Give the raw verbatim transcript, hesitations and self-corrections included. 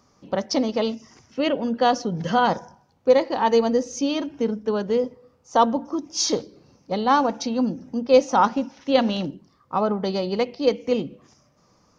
பிரச்சனைகள், फिर उनका सुधार, பிறகு அதை வந்து சீர்திருத்துவது, सब कुछ எல்லாவற்றையும், उनके साहित्य में அவருடைய இலக்கியத்தில்